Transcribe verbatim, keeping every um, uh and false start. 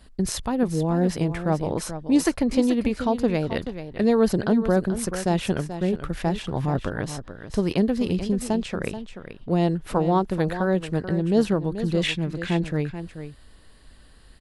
In spite of wars and troubles, music continued to be cultivated, and there was an unbroken succession of great professional harpers till the end of the eighteenth century, when, for want of encouragement in the miserable condition of the country,